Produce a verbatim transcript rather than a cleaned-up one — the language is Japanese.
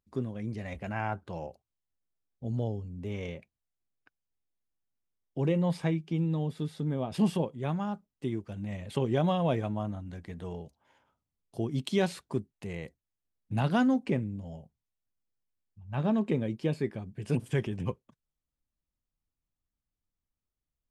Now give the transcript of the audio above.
くのがいいんじゃないかなと思うんで、俺の最近のおすすめは、そうそう、山っていうかね、そう、山は山なんだけど、こう行きやすくって、長野県の、長野県が行きやすいかは別なんだけど、